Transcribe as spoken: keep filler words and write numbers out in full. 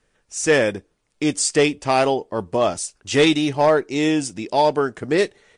said it's state title or bust. J D. Hart is the Auburn commit.